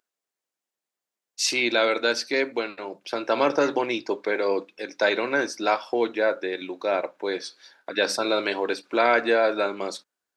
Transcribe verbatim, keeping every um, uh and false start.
Sí, la verdad es que, bueno, Santa Marta es bonito, pero el Tayrona es la joya del lugar, pues allá están las mejores playas, las más